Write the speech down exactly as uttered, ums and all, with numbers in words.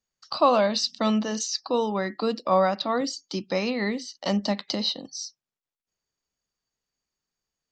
Scholars from this school were good orators, debaters, and tacticians.